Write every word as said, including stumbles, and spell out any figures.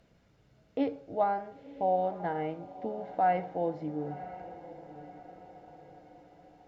eight one four nine two five four zero